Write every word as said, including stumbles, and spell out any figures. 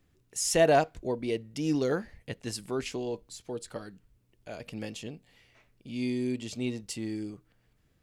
set up or be a dealer at this virtual sports card uh, convention. You just needed to